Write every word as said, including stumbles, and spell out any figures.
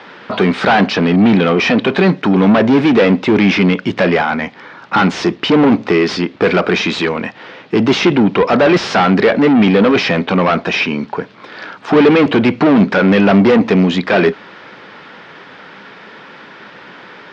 nato in Francia nel millenovecentotrentuno, ma di evidenti origini italiane, anzi piemontesi per la precisione, e deceduto ad Alessandria nel millenovecentonovantacinque. Fu elemento di punta nell'ambiente musicale